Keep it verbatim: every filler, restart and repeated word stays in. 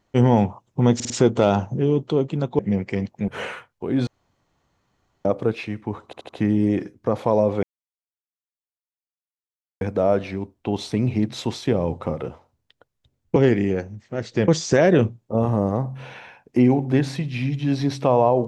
Irmão, como é que você tá? Eu tô aqui na correria mesmo, que a gente... Pois é, pra ti, porque, pra falar a verdade, eu tô sem rede social, cara. correria. Faz tempo. Poxa, sério? Aham. Eu decidi desinstalar